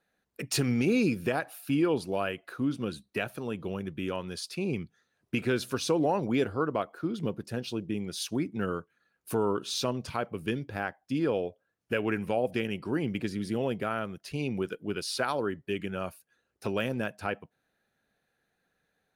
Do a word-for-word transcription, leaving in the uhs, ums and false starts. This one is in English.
To me, that feels like Kuzma's definitely going to be on this team, because for so long we had heard about Kuzma potentially being the sweetener for some type of impact deal that would involve Danny Green, because he was the only guy on the team with with a salary big enough to land that type of